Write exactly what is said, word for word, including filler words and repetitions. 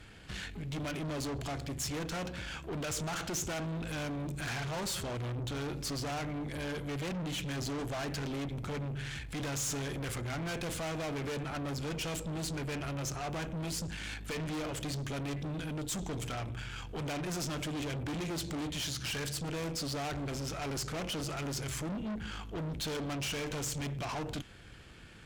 die man immer so praktiziert hat. Und das macht es dann ähm, herausfordernd, äh, zu sagen, äh, wir werden nicht mehr so weiterleben können, wie das äh, in der Vergangenheit der Fall war. Wir werden anders wirtschaften müssen, wir werden anders arbeiten müssen, wenn wir auf diesem Planeten äh, eine Zukunft haben. Und dann ist es natürlich ein billiges politisches Geschäftsmodell zu sagen, das ist alles Quatsch, das ist alles erfunden und äh, man stellt das mit behaupteten